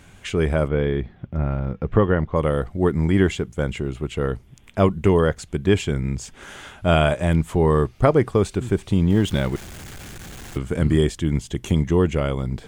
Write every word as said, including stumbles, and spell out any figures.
actually have a uh, a program called our Wharton Leadership Ventures, which are outdoor expeditions, uh, and for probably close to fifteen years now, we have M B A students to King George Island